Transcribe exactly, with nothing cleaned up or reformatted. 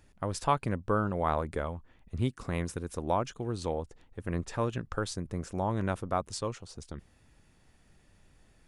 I was talking to Byrne a while ago, and he claims that it's a logical result if an intelligent person thinks long enough about the social system.